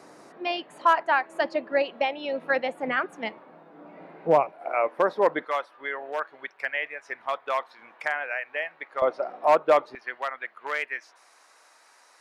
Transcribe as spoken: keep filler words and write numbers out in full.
makes Hot Docs such a great venue for this announcement? Well, uh, first of all, because we're working with Canadians in hot dogs in Canada, and then because uh, hot dogs is one of the greatest